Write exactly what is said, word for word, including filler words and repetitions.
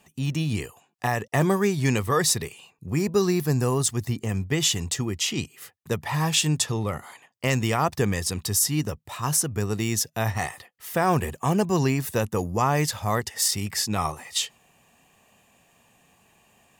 E D U. At Emory University, we believe in those with the ambition to achieve, the passion to learn, and the optimism to see the possibilities ahead. Founded on a belief that the wise heart seeks knowledge.